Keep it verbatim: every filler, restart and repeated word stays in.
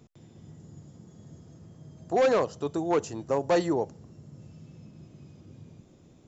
понял что ты очень долбоеб